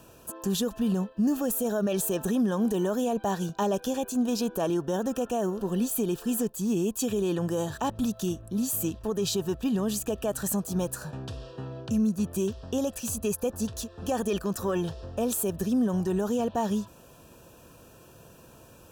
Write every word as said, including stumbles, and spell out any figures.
Toujours plus long, nouveau sérum Elseve Dream Long de L'Oréal Paris, à la kératine végétale et au beurre de cacao pour lisser les frisottis et étirer les longueurs. Appliquer, lisser pour des cheveux plus longs jusqu'à quatre centimètres. Humidité, électricité statique, gardez le contrôle. Elseve Dream Long de L'Oréal Paris.